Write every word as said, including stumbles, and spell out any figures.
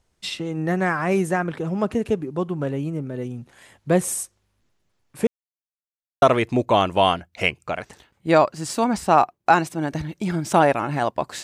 مش ان انا عايز اعمل كده، هما كده كده بيقبضوا ملايين الملايين. بس tarvit mukaan vaan henkkarit. Joo, siis Suomessa äänestäminen on tehnyt ihan sairaan helpoksi.